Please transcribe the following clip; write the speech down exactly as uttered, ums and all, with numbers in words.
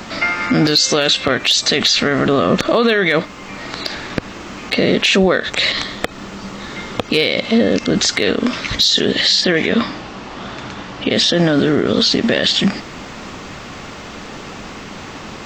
And this last part just takes forever to load. Oh, there we go. Okay, it should work. Yeah, let's go. Let's do this. There we go. Yes, I know the rules, you bastard.